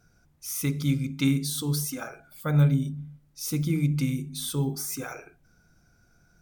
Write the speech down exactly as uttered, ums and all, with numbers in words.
Sécurité sociale. Finally, sécurité sociale.